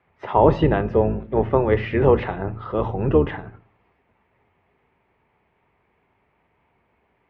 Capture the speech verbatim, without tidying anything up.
曹溪南宗又分为石头禅和洪州禅。